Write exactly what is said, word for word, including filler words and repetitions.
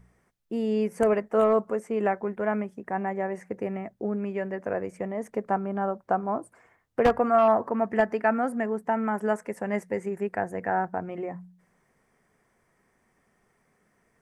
Y sobre todo, pues sí, la cultura mexicana ya ves que tiene un millón de tradiciones que también adoptamos, pero como, como platicamos, me gustan más las que son específicas de cada familia.